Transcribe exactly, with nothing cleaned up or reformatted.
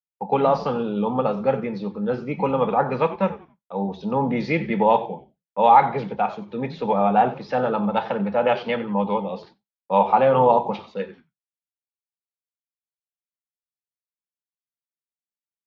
وكل اصلا اللي هم الاسجارديانز والناس دي كل ما بتعجز اكتر او سنهم بيزيد بيبقوا اقوى. هو عجز بتاع ستمية سبعمية ولا ألف سنه لما دخل البتاع ده عشان يعمل الموضوع ده اصلا. هو حاليا هو اقوى شخصيه.